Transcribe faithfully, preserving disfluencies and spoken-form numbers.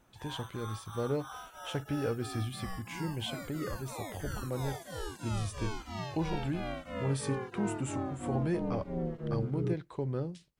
Chaque pays avait ses valeurs, chaque pays avait ses us et coutumes, et chaque pays avait sa propre manière d'exister. Aujourd'hui, on essaie tous de se conformer à un modèle commun